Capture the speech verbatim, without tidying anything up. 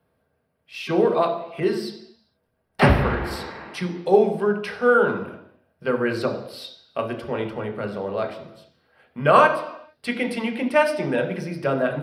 shore up his efforts to overturn the results of the twenty twenty presidential elections. Not to continue contesting them, because he's done that in